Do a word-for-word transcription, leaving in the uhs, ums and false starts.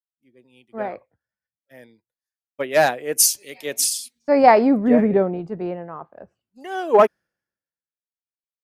you need to right. go. And but yeah, it's it gets. So yeah, you really yeah. don't need to be in an office. No, I.